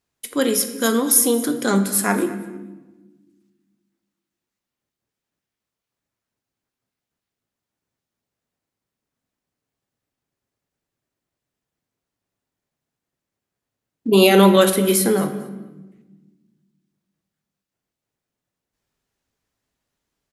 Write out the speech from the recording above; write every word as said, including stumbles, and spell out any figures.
Por isso, porque eu não sinto tanto, sabe? Sim, eu não gosto disso, não.